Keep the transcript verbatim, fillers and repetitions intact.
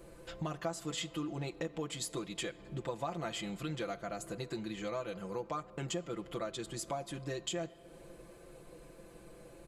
marca sfârșitul unei epoci istorice. După Varna și înfrângerea care a stârnit îngrijorare în Europa, începe ruptura acestui spațiu de ceea